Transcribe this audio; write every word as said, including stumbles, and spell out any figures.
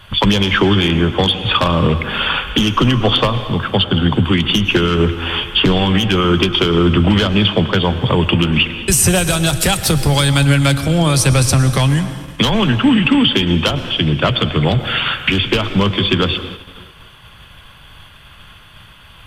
On sent bien les choses et je pense qu'il sera, euh, il est connu pour ça. Donc je pense que tous les groupes politiques euh, qui ont envie de, d'être, de gouverner seront présents autour de lui. C'est la dernière carte pour Emmanuel Macron, Sébastien Lecornu ? Non, du tout, du tout. C'est une étape, c'est une étape simplement. J'espère moi que Sébastien